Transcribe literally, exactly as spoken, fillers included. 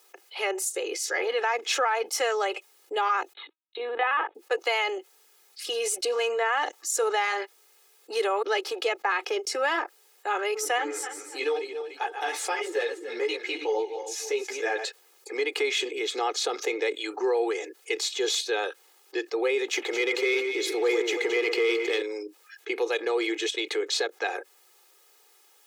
headspace, right? And I've tried to like not do that, but then he's doing that, so then, you know, like you get back into it. That makes sense? You know, I, I find that many people think that communication is not something that you grow in. It's just uh, that the way that you communicate is the way that you communicate, and people that know you just need to accept that.